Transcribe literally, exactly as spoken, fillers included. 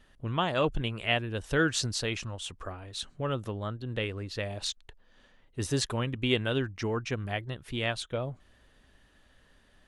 When my opening added a third sensational surprise, one of the London dailies asked, "Is this going to be another Georgia magnet fiasco?"